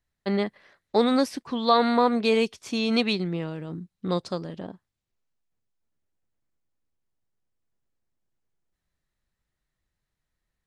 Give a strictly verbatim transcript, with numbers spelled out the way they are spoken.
Hani onu nasıl kullanmam gerektiğini bilmiyorum notaları.